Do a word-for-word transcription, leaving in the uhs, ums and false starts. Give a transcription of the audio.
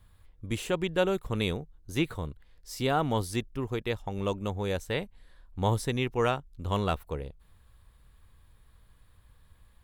বিশ্ববিদ্যালয়খনেও, যিখন ছিয়া মছজিদটোৰ সৈতে সংলগ্ন হৈ আছে, মহছেনীৰ পৰা ধন লাভ কৰে।